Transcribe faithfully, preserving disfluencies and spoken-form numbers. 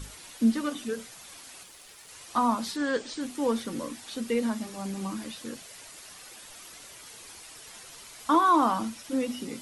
你这个是啊，是是做什么？是 data 相关的吗？还是啊，自媒体？